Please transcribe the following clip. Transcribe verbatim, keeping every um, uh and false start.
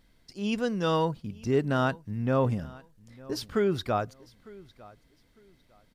even though he did not know him. This proves God's